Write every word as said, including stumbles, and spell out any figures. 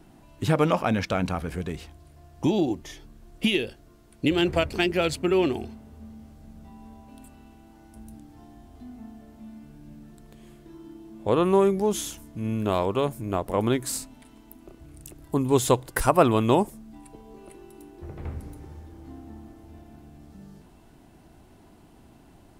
Ich habe noch eine Steintafel für dich. Gut. Hier, nimm ein paar Tränke als Belohnung. Hat er noch irgendwas? Na, oder? Na, brauchen wir nichts. Und was sagt Kavalon noch?